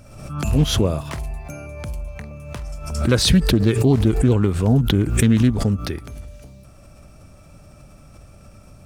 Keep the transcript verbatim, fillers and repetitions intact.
Bonsoir. La suite des Hauts de Hurlevent de Emily Brontë.